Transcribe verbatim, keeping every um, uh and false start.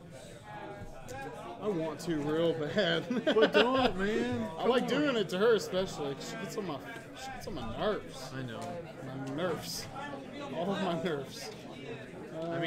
I want to real bad. But don't, man. I like doing it to her especially. She gets on my, she gets on my nerves. I know. My nerves. All of my nerves. Uh, I mean.